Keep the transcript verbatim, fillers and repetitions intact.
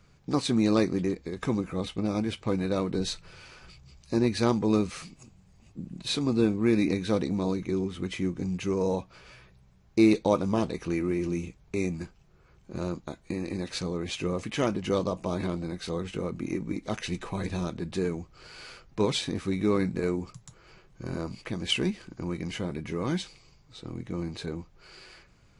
not something you're likely to come across, but I just point it out as an example of some of the really exotic molecules which you can draw automatically, really, in um, in, in Acceleristr. If you tried to draw that by hand in Acceleristr, it'd be, it'd be actually quite hard to do. But if we go into um, chemistry and we can try to draw it, so we go into